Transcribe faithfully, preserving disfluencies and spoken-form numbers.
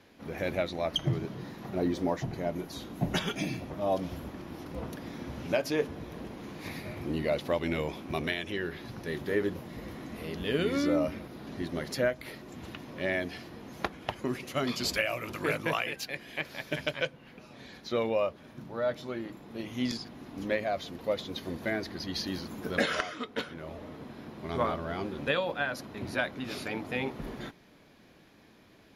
The head has a lot to do with it, and I use Marshall cabinets. um, that's it. And you guys probably know my man here, Dave David. Hello. He's, uh, he's my tech, and we're trying to stay out of the red light. So uh, we're actually, he's may have some questions from fans because he sees them a lot, you know, when I'm not around. And they all ask exactly the same thing.